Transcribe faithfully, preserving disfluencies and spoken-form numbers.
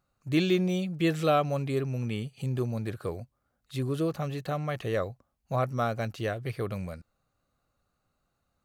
दिल्लीनि बिड़ला मन्दिर मुंनि हिन्दू मन्दिरखौ जिगुजौ थामजिथाम मायथाइयाव महात्मा गान्धीआ बेखेवदोंमोन।